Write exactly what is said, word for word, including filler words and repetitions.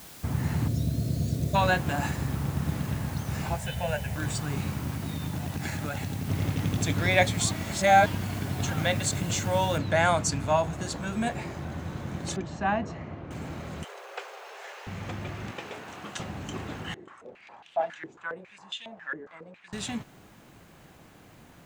Call that the, I also call that the Bruce Lee. But it's a great exercise. Tremendous control and balance involved with this movement. Switch sides. Find your starting position or your ending position.